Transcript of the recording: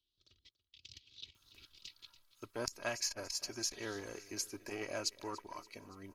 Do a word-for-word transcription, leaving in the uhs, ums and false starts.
The best access to this area is the Day-Az Boardwalk and Marine